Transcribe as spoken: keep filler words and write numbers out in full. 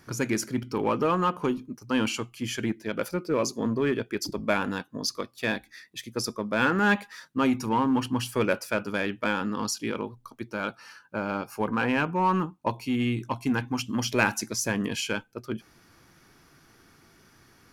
az egész kriptó oldalnak, hogy nagyon sok kis retail befektető azt gondolja, hogy a piacot a bálnák mozgatják, és kik azok a bálnák? Na itt van, most, most föl lett fedve egy bálna a Three Capital formájában, aki, akinek most, most látszik a szennyese. Tehát, hogy